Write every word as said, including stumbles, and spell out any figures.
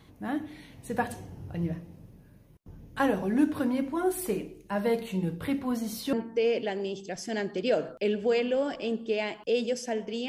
Hein? C'est parti, on y va. Alors, le premier point, c'est avec une préposition ante la administración anterior, el vuelo en que ellos saldrían